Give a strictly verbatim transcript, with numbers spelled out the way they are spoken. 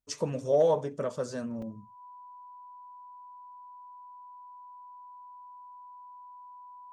como hobby para fazer no...